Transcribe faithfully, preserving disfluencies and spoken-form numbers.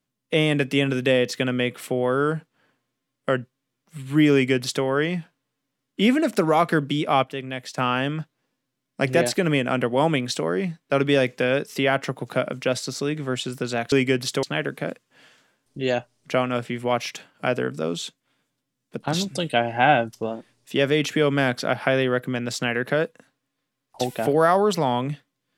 And at the end of the day, it's going to make for a really good story. Even if the Rocker beat Optic next time, like that's yeah. going to be an underwhelming story. That'll be like the theatrical cut of Justice League versus the Zack really good story Snyder cut. Yeah. Which I don't know if you've watched either of those. But I don't think I have, but if you have H B O Max, I highly recommend the Snyder cut. It's okay. four hours long.